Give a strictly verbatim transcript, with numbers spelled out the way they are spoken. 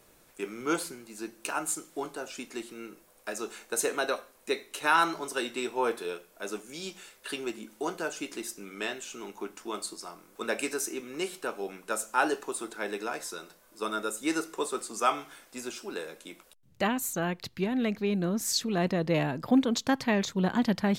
Wir müssen diese ganzen unterschiedlichen, also das ist ja immer der, der Kern unserer Idee heute, also wie kriegen wir die unterschiedlichsten Menschen und Kulturen zusammen. Und da geht es eben nicht darum, dass alle Puzzleteile gleich sind, sondern dass jedes Puzzle zusammen diese Schule ergibt. Das sagt Björn Lenk-Venus, Schulleiter der Grund- und Stadtteilschule Alter Teich